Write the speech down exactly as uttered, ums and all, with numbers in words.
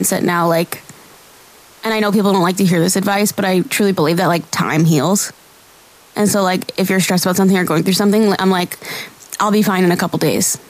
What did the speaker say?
that now, like, and I know people don't like to hear this advice, but I truly believe that, like, time heals. And so, like, if you're stressed about something or going through something, I'm like, I'll be fine in a couple days.